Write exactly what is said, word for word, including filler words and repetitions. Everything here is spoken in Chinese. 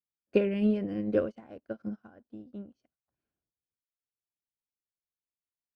给人也能留下一个很好的第一印象。